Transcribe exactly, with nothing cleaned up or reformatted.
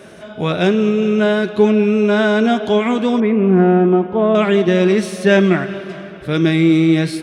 وأنا كنا نقعد منها مقاعد للسمع فمن يستطيع